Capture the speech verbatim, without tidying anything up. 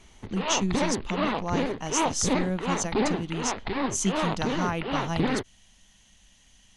chooses public life as the sphere of his activities, seeking to hide behind his